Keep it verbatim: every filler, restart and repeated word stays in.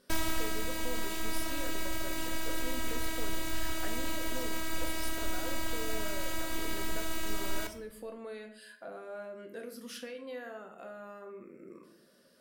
Формы э, разрушения, э,